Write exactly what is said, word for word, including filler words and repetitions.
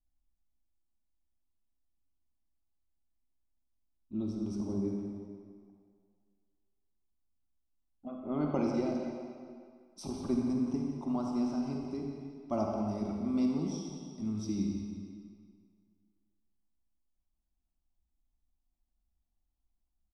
los, los cocodrilos. A a mí me parecía sorprendente cómo hacía esa gente para poner menús en un C D.